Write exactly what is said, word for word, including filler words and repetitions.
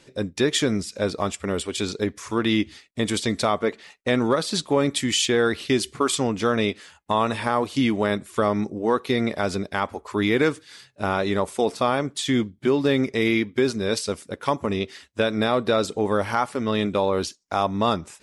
addictions as entrepreneurs, which is a pretty interesting topic. And Russ is going to share his personal journey on how he went from working as an Apple creative, uh, you know, full time to building a business, of a company that now does over half a million dollars a month.